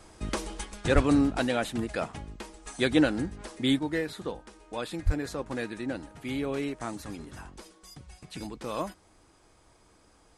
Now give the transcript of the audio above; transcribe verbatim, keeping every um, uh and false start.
여러분 안녕하십니까? 여기는 미국의 수도 워싱턴에서 보내드리는 브이오에이 방송입니다. 지금부터